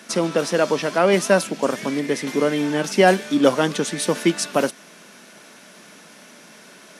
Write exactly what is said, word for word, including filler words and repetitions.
sea un tercer apoyacabezas, su correspondiente cinturón inercial y los ganchos ISOFIX para